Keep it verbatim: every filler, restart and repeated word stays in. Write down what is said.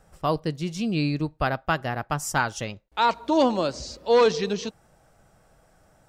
falta de dinheiro para pagar a passagem. Há turmas hoje no Instituto